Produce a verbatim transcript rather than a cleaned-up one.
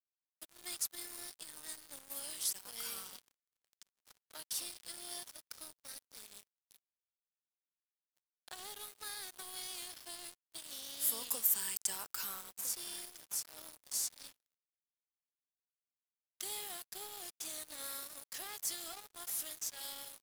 makes me want you in the worst way? Why can't you ever call my name? I don't mind the way you hurt me. Vocalfy dot com. To you it's all the same. There I go again, I'll cry to all my friends out.